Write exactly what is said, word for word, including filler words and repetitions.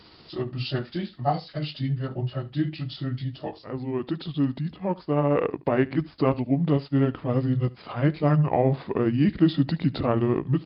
beschäftigt. Was verstehen wir unter Digital Detox? Also Digital Detox, dabei geht es darum, dass wir quasi eine Zeit lang auf äh, jegliche digitale